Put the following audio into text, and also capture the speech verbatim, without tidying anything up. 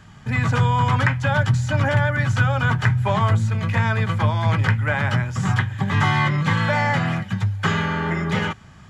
He's home in Tucson, Arizona, for some California grass.